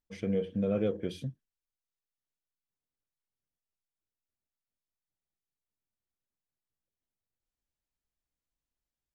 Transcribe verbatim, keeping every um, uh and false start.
hoşlanıyorsun? Neler yapıyorsun?